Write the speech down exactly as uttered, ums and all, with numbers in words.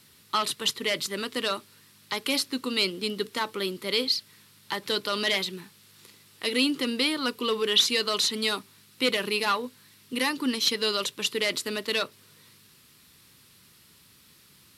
als Pastorets de Mataró aquest document d'indubtable interès a tot el Maresme. Agraïm també la col·laboració del senyor Pere Rigau, gran coneixedor dels Pastorets de Mataró.